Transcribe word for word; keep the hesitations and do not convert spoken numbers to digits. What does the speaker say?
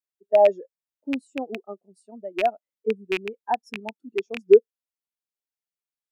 sabotage conscient ou inconscient d'ailleurs, et vous donner absolument toutes les chances de